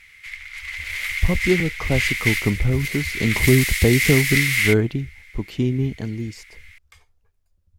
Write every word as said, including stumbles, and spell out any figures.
Popular classical composers include Beethoven, Verdi, Puccini and Liszt.